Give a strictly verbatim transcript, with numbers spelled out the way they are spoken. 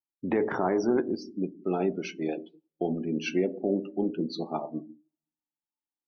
Der Kreisel ist mit Blei beschwert, um den Schwerpunkt unten zu haben.